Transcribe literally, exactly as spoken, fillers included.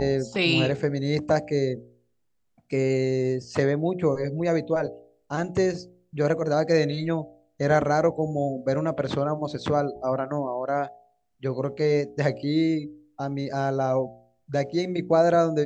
mujeres Sí, feministas que, que se ve mucho, es muy habitual. Antes yo recordaba que de niño era raro como ver una persona homosexual, ahora no, ahora yo creo que de aquí a mi, a la, de aquí en mi cuadra donde